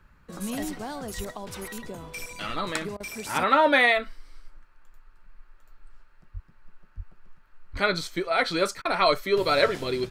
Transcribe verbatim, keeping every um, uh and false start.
Me? As well as your alter ego. I don't know, man. I don't know, man. Kind of just feel. Actually, that's kind of how I feel about everybody with